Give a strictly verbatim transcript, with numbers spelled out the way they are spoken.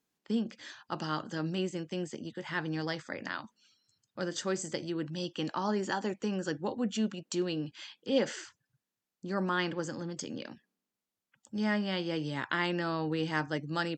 think about the amazing things that you could have in your life right now, or the choices that you would make and all these other things. Like, what would you be doing if your mind wasn't limiting you? Yeah, yeah, yeah, yeah. I know we have like money